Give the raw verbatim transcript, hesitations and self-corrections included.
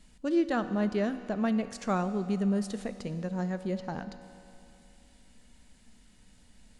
Will you doubt, my dear, that my next trial will be the most affecting that I have yet had?